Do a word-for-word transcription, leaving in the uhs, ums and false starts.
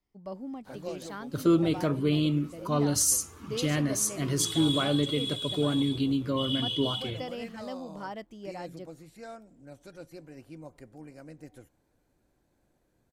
The filmmaker Wayne Collis Janus and his crew violated the Papua New Guinea government blockade.